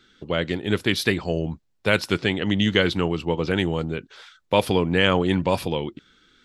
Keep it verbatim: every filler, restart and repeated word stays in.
wagon. And if they stay home, that's the thing. I mean, you guys know as well as anyone that Buffalo now in Buffalo